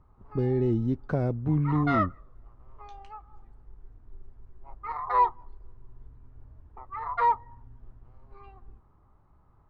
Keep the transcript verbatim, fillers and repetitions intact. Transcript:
Àpẹẹrẹ ìyíká búlúù.